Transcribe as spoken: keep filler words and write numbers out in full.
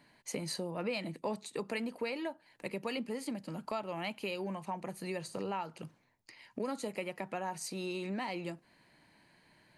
senso, va bene, o, o prendi quello, perché poi le imprese si mettono d'accordo, non è che uno fa un prezzo diverso dall'altro. Uno cerca di accaparrarsi il meglio.